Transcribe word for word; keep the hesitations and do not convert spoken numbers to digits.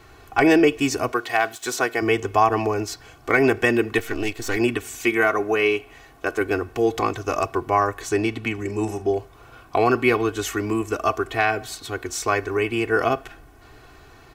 I'm going to make these upper tabs just like I made the bottom ones, but I'm going to bend them differently because I need to figure out a way that they're going to bolt onto the upper bar because they need to be removable. I want to be able to just remove the upper tabs so I could slide the radiator up.